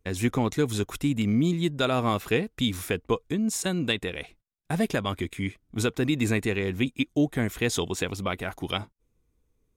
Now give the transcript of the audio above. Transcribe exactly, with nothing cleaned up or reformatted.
À ce vieux compte-là vous a coûté des milliers de dollars en frais, puis vous ne faites pas une scène d'intérêt. Avec la banque Q, vous obtenez des intérêts élevés et aucun frais sur vos services bancaires courants.